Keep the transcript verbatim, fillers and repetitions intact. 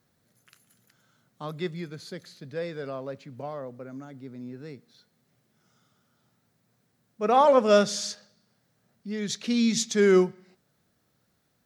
I'll give you the six today that I'll let you borrow, but I'm not giving you these. But all of us use keys to